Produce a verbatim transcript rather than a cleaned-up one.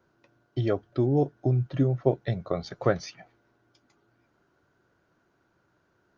Y obtuvo un triunfo en consecuencia.